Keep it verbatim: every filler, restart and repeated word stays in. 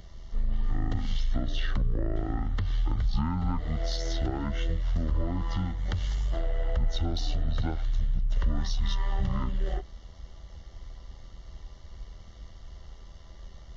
ist das schon mal ein sehr, sehr gutes Zeichen für heute. Jetzt hast du gesagt, du betreust das Projekt.